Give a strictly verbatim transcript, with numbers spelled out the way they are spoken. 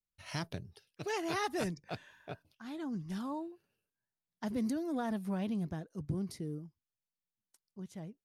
happened? What happened? I don't know. I've been doing a lot of writing about Ubuntu, which I